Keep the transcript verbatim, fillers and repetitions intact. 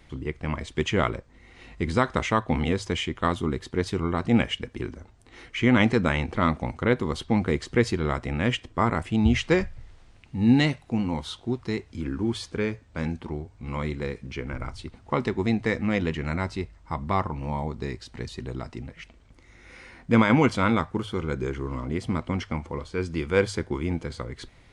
subiecte mai speciale, exact așa cum este și cazul expresiilor latinești, de pildă. Și înainte de a intra în concret, vă spun că expresiile latinești par a fi niște necunoscute ilustre pentru noile generații. Cu alte cuvinte, noile generații habar nu au de expresiile latinești. De mai mulți ani, la cursurile de jurnalism, atunci când folosesc diverse cuvinte sau expresii